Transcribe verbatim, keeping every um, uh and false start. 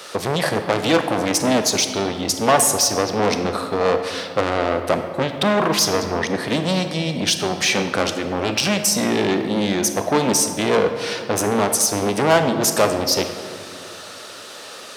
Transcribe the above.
В них на поверку выясняется, что есть масса всевозможных э, э, там, культур, всевозможных религий, и что, в общем, каждый может жить и, и спокойно себе заниматься своими делами, высказывать всякие